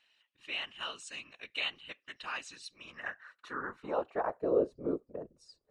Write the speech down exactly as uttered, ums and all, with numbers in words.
Van Helsing again hypnotizes Mina to reveal Dracula's movements.